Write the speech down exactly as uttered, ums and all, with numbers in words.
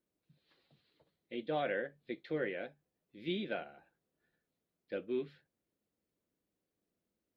A daughter, Victoria, viva! De Boef